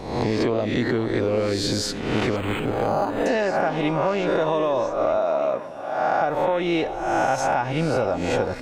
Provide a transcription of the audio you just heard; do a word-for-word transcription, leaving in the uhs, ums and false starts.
في اولمپیک اداره چیز که من تحریم هایی که حالا حرفای از تحریم زدن می شده